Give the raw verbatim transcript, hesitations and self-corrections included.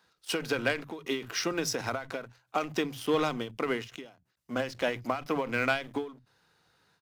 Switzerland को एक शून्य से हराकर अंतिम सोलह में प्रवेश किया। मैच का एकमात्र व निर्णायक गोल